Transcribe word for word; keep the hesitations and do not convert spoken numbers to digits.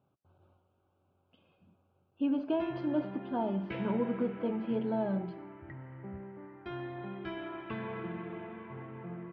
He was going to miss the place and all the good things he had learned.